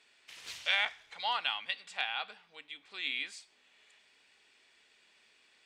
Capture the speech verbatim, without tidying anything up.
Eh, come on now, I'm hitting tab. Would you please?